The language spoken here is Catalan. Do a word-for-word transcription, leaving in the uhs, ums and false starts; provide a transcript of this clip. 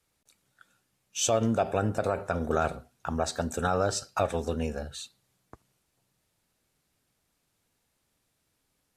Són de planta rectangular, amb les cantonades arrodonides.